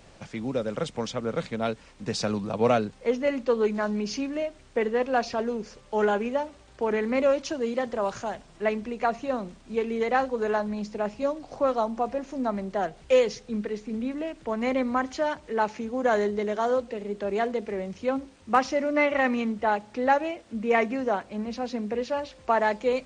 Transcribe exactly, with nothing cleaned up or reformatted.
la figura del responsable regional de salud laboral. Es del todo inadmisible perder la salud o la vida por el mero hecho de ir a trabajar. La implicación y el liderazgo de la Administración juega un papel fundamental. Es imprescindible poner en marcha la figura del delegado territorial de prevención. Va a ser una herramienta clave de ayuda en esas empresas para que